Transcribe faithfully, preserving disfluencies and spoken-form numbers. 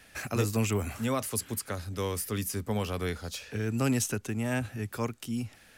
Ale zdążyłem. Niełatwo z Pucka do stolicy Pomorza dojechać. No niestety nie. Korki,